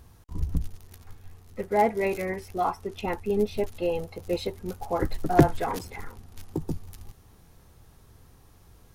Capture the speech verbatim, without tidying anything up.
The Red Raiders lost the championship game to Bishop McCort of Johnstown.